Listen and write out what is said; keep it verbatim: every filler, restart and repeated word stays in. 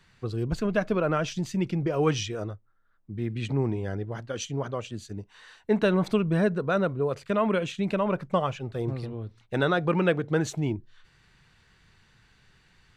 صغير. بس بدي اعتبر انا عشرين سنه كنت باوجي انا بجنوني يعني بواحد وعشرين واحد وعشرين سنه. انت المفترض بهذا انا بالوقت اللي كان عمري عشرين كان عمرك اثناشر انت يمكن مزبوط. يعني انا اكبر منك بثمان سنين.